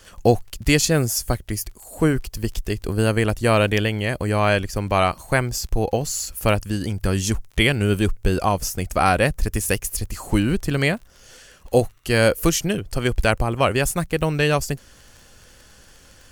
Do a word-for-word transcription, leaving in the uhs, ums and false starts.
Och det känns faktiskt sjukt viktigt och vi har velat göra det länge och jag är liksom bara skäms på oss för att vi inte har gjort det. Nu är vi uppe i avsnitt, vad är det? trettiosex trettiosju till och med. Och eh, först nu tar vi upp det här på allvar. Vi har snackat om det i avsnitt.